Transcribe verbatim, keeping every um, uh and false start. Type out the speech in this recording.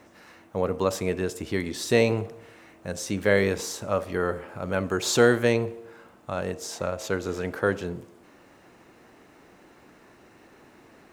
And what a blessing it is to hear you sing and see various of your uh, members serving. Uh, it uh, serves as an encouragement